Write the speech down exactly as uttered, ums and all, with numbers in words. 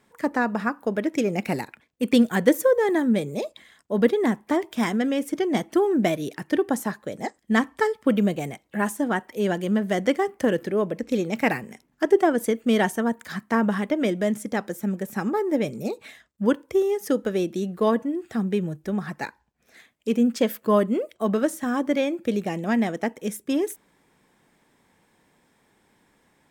කතාබහක් ඔබට තිලෙන කළා. ඉතින් අද සූදානම් වෙන්නේ ඔබට නත්තල් කෑම මේසෙට නැතුවම බැරි අතුරු පසක් වෙන නත්තල් පුඩිම ගැන රසවත් ඒ වගේම වැදගත් තොරතුරු ඔබට තිලින කරන්න. අද දවසෙත් මේ රසවත් කතාබහට මෙල්බර්න් සිට අප සමග සම්බන්ධ වෙන්නේ වෘත්තීය සූපවේදී ගෝඩන් තම්බිමුත්තු මහතා. ඉතින් චෙෆ් ගෝඩන් ඔබව සාදරයෙන් පිළිගන්නවා නැවතත් එස් බී එස්